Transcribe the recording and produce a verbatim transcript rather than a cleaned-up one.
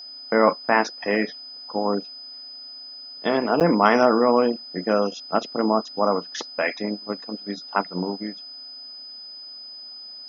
Very fast paced, of course. And I didn't mind that really, because that's pretty much what I was expecting when it comes to these types of movies.